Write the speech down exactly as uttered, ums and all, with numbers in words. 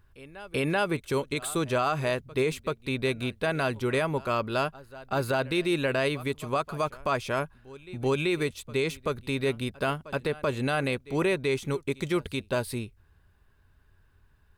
ਇਨ੍ਹਾਂ ਵਿੱਚੋਂ ਇੱਕ ਸੁਝਾਅ ਹੈ ਦੇਸ਼ ਭਗਤੀ ਦੇ ਗੀਤਾਂ ਨਾਲ ਜੁੜਿਆ ਮੁਕਾਬਲਾ, ਆਜ਼ਾਦੀ ਦੀ ਲੜਾਈ ਵਿੱਚ ਵੱਖ ਵੱਖ ਭਾਸ਼ਾ, ਬੋਲੀ ਵਿੱਚ ਦੇਸ਼ ਭਗਤੀ ਦੇ ਗੀਤਾਂ ਅਤੇ ਭਜਨਾਂ ਨੇ ਪੂਰੇ ਦੇਸ਼ ਨੂੰ ਇਕਜੁੱਟ ਕੀਤਾ ਸੀ।